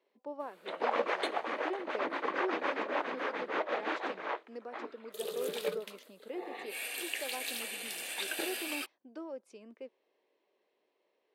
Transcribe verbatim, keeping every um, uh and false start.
поваги до підтримки, будуть прагнути до покращень, не бачитимуть загрози у зовнішній критиці і ставатимуть більш відкритими до оцінки